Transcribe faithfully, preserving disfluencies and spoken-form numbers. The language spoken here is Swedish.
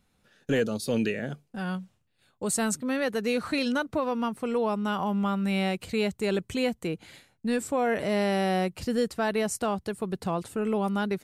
redan som det är. Ja. Och sen ska man veta att det är skillnad på vad man får låna om man är kreti eller pleti. Nu får eh, kreditvärdiga stater få betalt för att låna. Det